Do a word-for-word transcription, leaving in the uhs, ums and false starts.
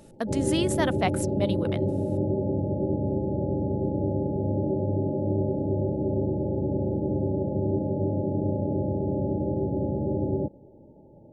a disease that affects many women.